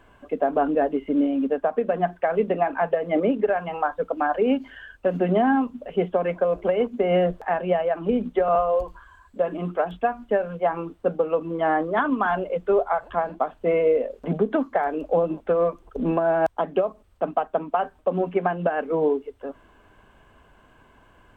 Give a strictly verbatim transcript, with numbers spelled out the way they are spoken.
kita bangga di sini gitu. Tapi banyak sekali dengan adanya migran yang masuk kemari, tentunya historical places, area yang hijau dan infrastruktur yang sebelumnya nyaman itu akan pasti dibutuhkan untuk mengadop tempat-tempat pemukiman baru gitu.